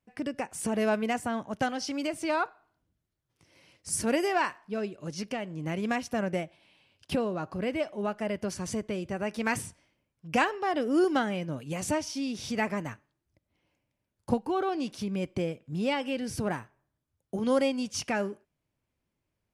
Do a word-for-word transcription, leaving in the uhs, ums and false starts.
来るか、それは皆さんお楽しみですよ。それでは良いお時間になりましたので、今日はこれでお別れとさせていただきます。頑張るウーマンへの優しいひらがな。心に決めて見上げる空、己に誓う。